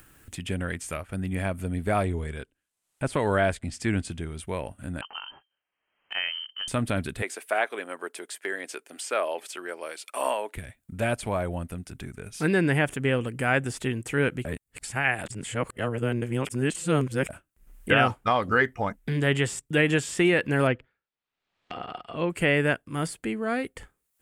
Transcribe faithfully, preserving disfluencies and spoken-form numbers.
to generate stuff, and then you have them evaluate it. That's what we're asking students to do as well. And that sometimes it takes a faculty member to experience it themselves to realize, oh, okay, that's why I want them to do this. And then they have to be able to guide the student through it because it has and show everything. You know, no, great point. And they just they just see it and they're like, uh, okay, that must be right.